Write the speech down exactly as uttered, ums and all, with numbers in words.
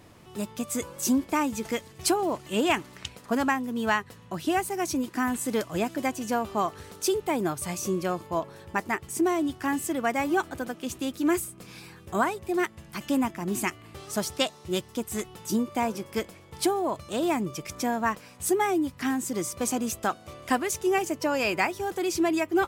熱血賃貸塾超ええやん。この番組はお部屋探しに関するお役立ち情報、賃貸の最新情報、また住まいに関する話題をお届けしていきます。お相手は竹中美さん、そして熱血賃貸塾超ええやん塾長は住まいに関するスペシャリスト、株式会社長栄代表取締役の